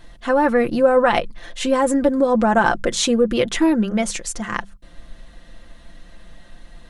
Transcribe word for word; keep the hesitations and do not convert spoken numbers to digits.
However, you are right. She hasn't been well brought up, but she would be a charming mistress to have.